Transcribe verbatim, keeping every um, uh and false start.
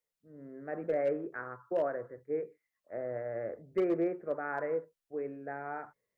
mh, Maribey ha a cuore, perché eh, deve trovare quella